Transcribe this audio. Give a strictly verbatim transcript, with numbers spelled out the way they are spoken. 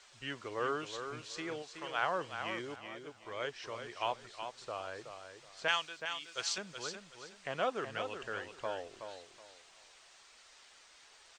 Buglers, concealed from our view by the brush on the opposite side, sounded the assembly and other military calls.